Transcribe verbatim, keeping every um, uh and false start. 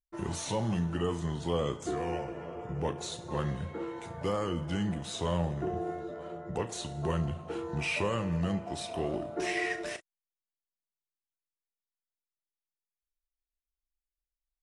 Я самый грязный заяц, Бакс Банни. Кидаю деньги в сауну, Бакс Банни. Мешаем мента с колой.